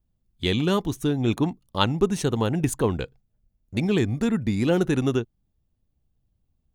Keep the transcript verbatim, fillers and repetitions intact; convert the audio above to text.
എല്ലാ പുസ്തകങ്ങൾക്കും അമ്പത് ശതമാനം ഡിസ്കൗണ്ട്. നിങ്ങൾ എന്തൊരു ഡീൽ ആണ് തരുന്നത്!